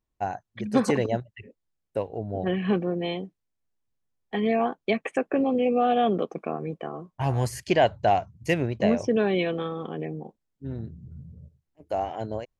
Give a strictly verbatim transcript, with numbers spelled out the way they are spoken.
あ、どちらやめてると思う。なるほどね。あれは約束のネバーランドとかは見た？あ、もう好きだった。全部見たよ。面白いよな、あれも。うん。なんか、あの、